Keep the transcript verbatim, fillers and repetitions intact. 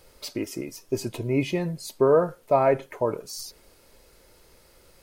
species is the Tunisian spur-thighed tortoise.